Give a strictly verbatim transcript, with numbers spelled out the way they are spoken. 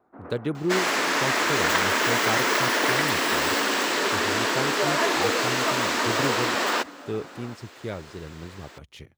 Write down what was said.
دی ڈبروٗ cultural national park چھےٚ اکھ قومی پارک یۄس ہندوستانٕکۍ ڈِبروگڑھ تہٕ تنسُکیا ضِلعن منٛز واقعہ چھےٚ۔